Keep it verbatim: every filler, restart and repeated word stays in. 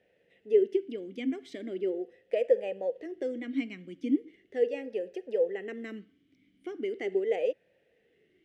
Giữ chức vụ Giám đốc Sở Nội vụ kể từ ngày một tháng tư năm hai nghìn không trăm mười chín, thời gian giữ chức vụ là năm năm. Phát biểu tại buổi lễ,